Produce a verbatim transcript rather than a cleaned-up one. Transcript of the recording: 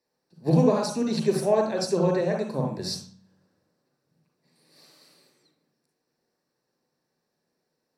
Worüber hast du dich gefreut, als du heute hergekommen bist?